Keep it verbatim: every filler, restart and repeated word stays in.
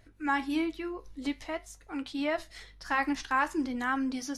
Mahilju, Lipezk und Kiew tragen Straßen den Namen dieses